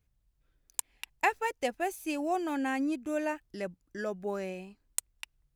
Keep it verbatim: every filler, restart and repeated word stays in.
Eƒe teƒe si wonɔna anyi ɖo la le lɔbɔe.